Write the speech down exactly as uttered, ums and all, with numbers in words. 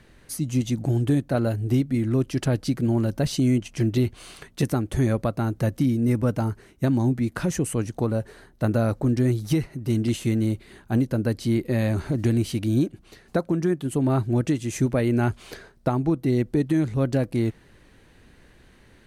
si ju ji gonde tala debi lo chuta chik non la ta shin yu chunde jetsam thön yo patan ta ti ne ba ta ya maung bi khasho soj ko la tanda kunjön ye denji sheni ani tanda chi döling shigi ta kunjön tun so ma ngote chi shu pa ina tambu te pedön loja ke